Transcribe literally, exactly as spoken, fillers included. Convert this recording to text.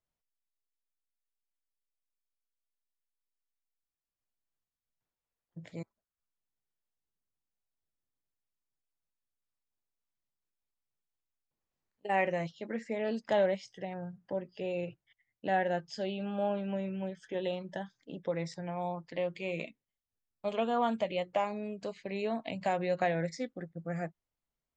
Ok. La verdad es que prefiero el calor extremo porque la verdad soy muy, muy, muy friolenta y por eso no creo que, no creo que aguantaría tanto frío. En cambio calor sí, porque pues